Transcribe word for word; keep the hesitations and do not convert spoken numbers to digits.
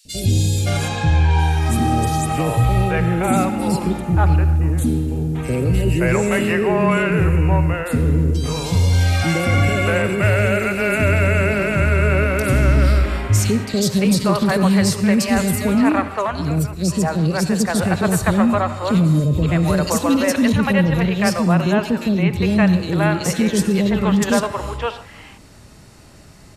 Nos dejamos hace tiempo, pero me llegó el momento de perder. Sí, todos sabemos, Jesús, tenías mucha razón. Me has desgarrado el corazón y me muero por volver. Es el mariachi mexicano Vargas de Tecalitlán. Es el considerado por muchos